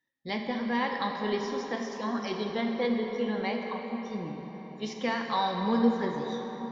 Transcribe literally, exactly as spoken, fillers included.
L'intervalle entre les sous-stations est d'une vingtaine de kilomètres en continu, jusqu'à en monophasé.